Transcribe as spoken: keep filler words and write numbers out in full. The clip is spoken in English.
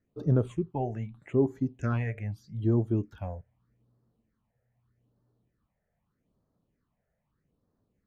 In a Football League Trophy tie against Yeovil Town.